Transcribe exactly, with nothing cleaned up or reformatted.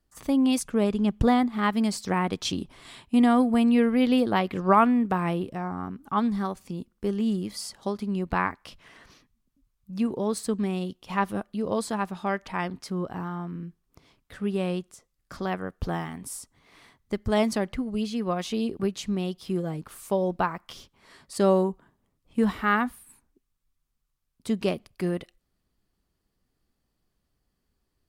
thing is creating a plan, having a strategy. You know, when you're really like run by um, unhealthy beliefs holding you back, you also make have a, you also have a hard time to um, create clever plans. The plans are too wishy-washy, which make you like fall back. So you have to get good